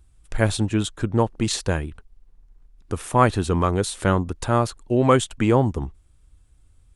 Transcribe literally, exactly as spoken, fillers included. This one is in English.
Passengers could not be stayed. The fighters among us found the task almost beyond them.